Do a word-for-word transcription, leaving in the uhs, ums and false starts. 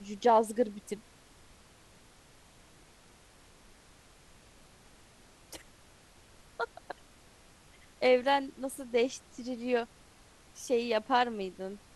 Cazgır bir tip. Evren nasıl değiştiriliyor? Şey yapar mıydın?